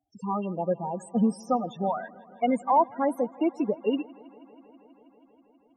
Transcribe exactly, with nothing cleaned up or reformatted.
Italian leather bags, and so much more. And it's all priced like fifty to eighty